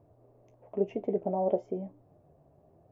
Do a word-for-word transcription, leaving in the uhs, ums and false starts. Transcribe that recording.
включи телеканал россия